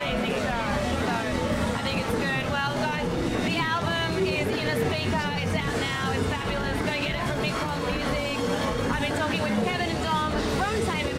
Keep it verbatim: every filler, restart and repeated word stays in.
Amazing show, so I think it's good. Well guys, the album is in a speaker, it's out now, it's fabulous. Go get it from Big Pond Music. I've been talking with Kevin and Dom from Tame